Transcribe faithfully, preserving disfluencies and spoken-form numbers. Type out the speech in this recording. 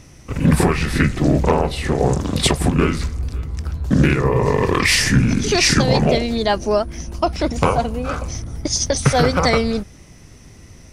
Une fois j'ai fait le tour hein, sur, euh, sur Fall Guys. Mais euh, je suis. Je, je suis savais vraiment... que t'avais mis la voix. Je le ah. savais. Je savais que t'avais mis.